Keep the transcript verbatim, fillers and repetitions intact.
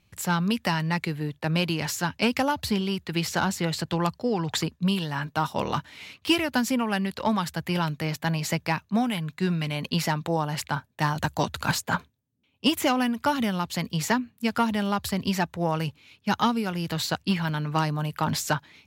saa mitään näkyvyyttä mediassa eikä lapsiin liittyvissä asioissa tulla kuulluksi millään taholla. Kirjoitan sinulle nyt omasta tilanteestani sekä monen kymmenen isän puolesta täältä Kotkasta. Itse olen kahden lapsen isä ja kahden lapsen isäpuoli ja avioliitossa ihanan vaimoni kanssa